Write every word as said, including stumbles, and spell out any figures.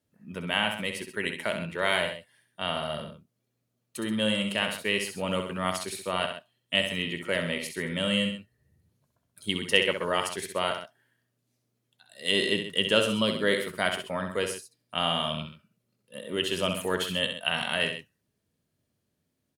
the math makes it pretty cut and dry. Uh, three million dollars cap space, one open roster spot. Anthony Duclair makes three million dollars. He would take up a roster spot. It, it, it doesn't look great for Patrick Hornquist, um, which is unfortunate. I, I